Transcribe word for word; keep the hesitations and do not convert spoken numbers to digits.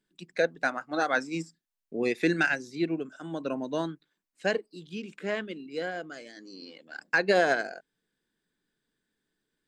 كيت كات بتاع محمود عبد العزيز، وفيلم على الزيرو لمحمد رمضان، فرق جيل كامل، يا ما يعني حاجه